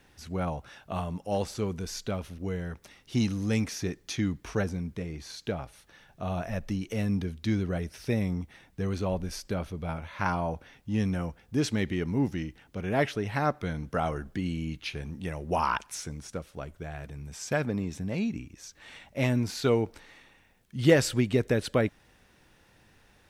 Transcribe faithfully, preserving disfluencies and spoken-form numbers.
as well. Um, also the stuff where he links it to present day stuff. Uh, at the end of Do the Right Thing, there was all this stuff about how, you know, this may be a movie, but it actually happened, Broward Beach and, you know, Watts and stuff like that in the seventies and eighties. And so, yes, we get that Spike